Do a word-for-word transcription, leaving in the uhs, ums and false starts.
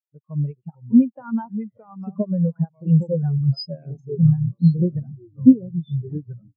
så kommer det kapp. Om inte annat, om inte annat så kommer det nog kapp på insidan hos de här individerna. individerna.